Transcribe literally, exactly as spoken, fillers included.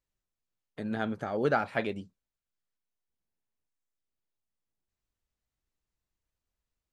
انها متعوده على الحاجه دي.